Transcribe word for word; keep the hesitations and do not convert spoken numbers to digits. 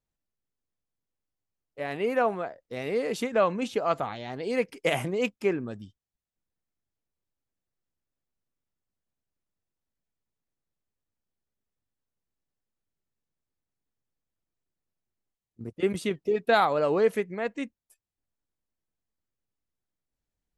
يعني ايه لو ما... يعني ايه شيء لو مشي قطع؟ يعني ايه الك- يعني ايه الكلمة دي؟ بتمشي بتقطع ولو وقفت ماتت.